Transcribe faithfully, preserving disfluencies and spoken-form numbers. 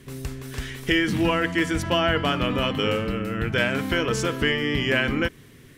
His work is inspired by none other than philosophy and